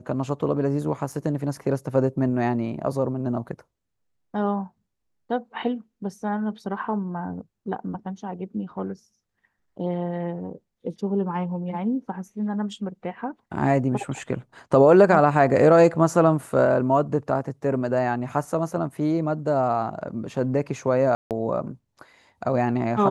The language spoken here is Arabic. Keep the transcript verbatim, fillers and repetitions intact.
كان نشاط طلابي لذيذ، وحسيت ان في ناس كتير استفادت منه يعني اصغر مننا وكده. اه طب حلو، بس انا بصراحة ما لا ما كانش عاجبني خالص آه الشغل معاهم يعني، فحسيت ان انا مش مرتاحة. عادي مش مشكلة. طب اقول لك على حاجة، ايه رأيك مثلا في المواد بتاعة الترم ده؟ يعني حاسة مثلا في مادة شداكي شوية، او او يعني اه